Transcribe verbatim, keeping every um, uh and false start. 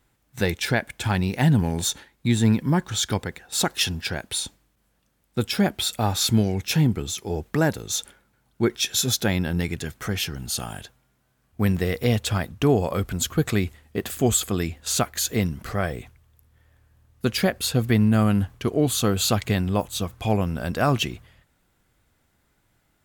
They trap tiny animals using microscopic suction traps. The traps are small chambers or bladders which sustain a negative pressure inside. When their airtight door opens quickly, it forcefully sucks in prey. The traps have been known to also suck in lots of pollen and algae,